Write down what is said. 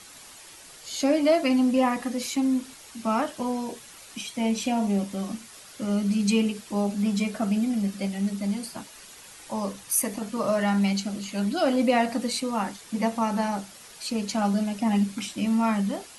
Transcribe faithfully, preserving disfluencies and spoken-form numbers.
Şöyle benim bir arkadaşım var. O işte şey alıyordu. e, D J'lik bu D J kabini mi deniyor ne deniyorsa. O setup'ı öğrenmeye çalışıyordu. Öyle bir arkadaşı var. Bir defa da şey çaldığı mekana gitmişliğim vardı.